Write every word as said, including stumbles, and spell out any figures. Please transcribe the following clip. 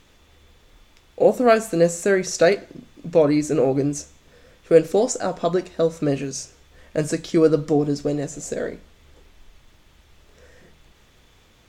Authorise the necessary state bodies and organs to enforce our public health measures and secure the borders where necessary.